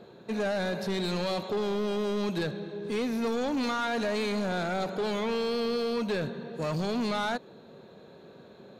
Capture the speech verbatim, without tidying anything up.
ذات الوقود إذ هم عليها قعود وهم